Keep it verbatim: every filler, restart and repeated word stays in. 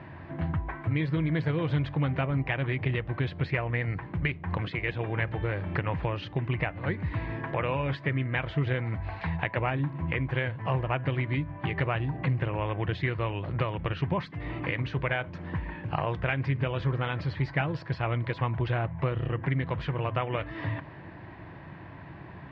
Més d'un i més de dos ens comentaven que ara ve aquella època especialment... Bé, com si hagués alguna època que no fos complicada, oi? Però estem immersos en, a cavall entre el debat de l'I B I i a cavall entre l'elaboració del, del pressupost. Hem superat el trànsit de les ordenances fiscals, que saben que es van posar per primer cop sobre la taula